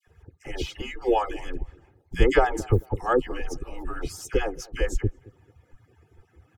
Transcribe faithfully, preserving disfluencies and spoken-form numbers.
and she wanted, they got into arguments over Step's basic